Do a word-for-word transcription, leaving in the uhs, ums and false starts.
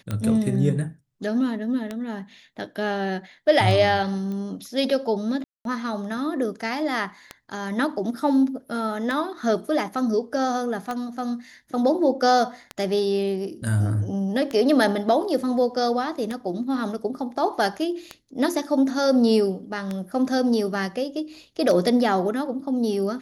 ờ, kiểu thiên nhiên Ừm, á. đúng rồi, đúng rồi, đúng rồi. Thật ờ, với lại Ờ, ờ, suy cho cùng á, hoa hồng nó được cái là ờ, nó cũng không ờ, nó hợp với lại phân hữu cơ hơn là phân phân phân bón vô cơ. Tại vì à, ừm, nó kiểu như mà mình bón nhiều phân vô cơ quá thì nó cũng hoa hồng nó cũng không tốt, và cái nó sẽ không thơm nhiều bằng không thơm nhiều, và cái cái cái độ tinh dầu của nó cũng không nhiều á.